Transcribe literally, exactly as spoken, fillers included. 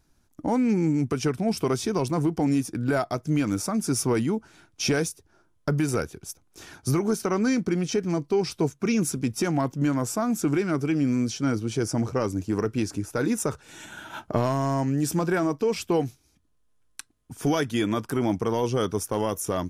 Он подчеркнул, что Россия должна выполнить для отмены санкций свою часть обязательств. С другой стороны, примечательно то, что в принципе тема отмена санкций время от времени начинает звучать в самых разных европейских столицах, э, несмотря на то, что флаги над Крымом продолжают оставаться